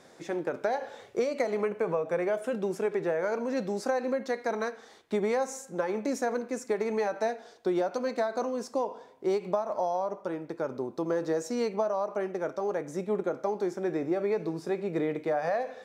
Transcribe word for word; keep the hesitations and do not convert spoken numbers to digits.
करता है, एक एलिमेंट पे वर्क करेगा फिर दूसरे पे जाएगा। अगर मुझे दूसरा एलिमेंट चेक करना है कि भैया सत्तानवे किस कैटेगरी में आता है, तो या तो मैं क्या करूं, इसको एक बार और प्रिंट कर दूं। तो मैं जैसे ही एक बार और प्रिंट करता हूं और एग्जीक्यूट करता हूं तो इसने दे दिया भैया दूसरे की ग्रेड क्या है,